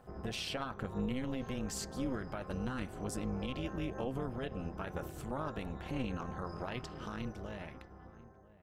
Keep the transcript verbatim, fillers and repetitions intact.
The shock of nearly being skewered by the knife was immediately overridden by the throbbing pain on her right hind leg.